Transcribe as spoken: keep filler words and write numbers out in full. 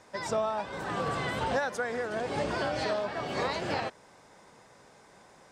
So, uh, yeah, it's right here, right? So.